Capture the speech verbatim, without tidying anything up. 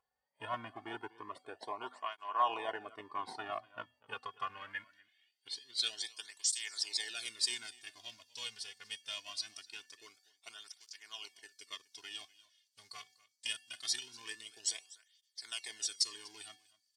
ihan niin kuin vilpittömästi, että se on yksi ainoa ralli Jari-Matin kanssa ja, ja, ja tota noin, niin se, se on sitten niin kuin siinä, siis ei lähinnä siinä, etteikö hommat toimisi eikä mitään, vaan sen takia, että kun hänellä nyt kuitenkin oli brittikartturi jo, jonka tiedätkö, silloin oli niin kuin se, se näkemys, että se oli ollut ihan